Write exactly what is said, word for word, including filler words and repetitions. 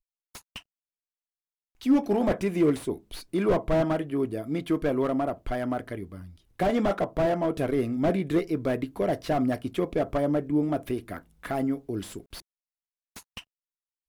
Chiwo Kuruma Tidhi All Soaps iluwo apaya mar Juja michopo e alwora mar apaya mar Kariobangi. Kanyo mak apaya ma Otaring maridre e badi koracham nyaka ichopo e apaya maduong' ma Thika kanyo All Soaps.